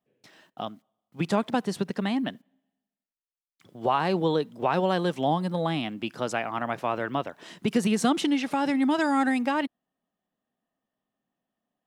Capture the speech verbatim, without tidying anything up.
Um, we talked about this with the commandment. Why will it? Why will I live long in the land? Because I honor my father and mother. Because the assumption is your father and your mother are honoring God.